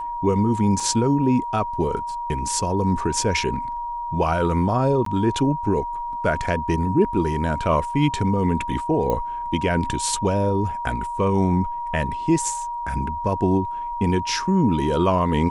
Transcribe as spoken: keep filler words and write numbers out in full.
were moving slowly upwards in solemn procession, while a mild little brook that had been rippling at our feet a moment before began to swell and foam and hiss and bubble in a truly alarming